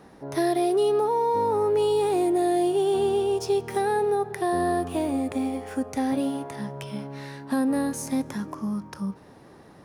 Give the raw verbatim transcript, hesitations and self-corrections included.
誰にも見えない時間の影で二人だけ話せたこと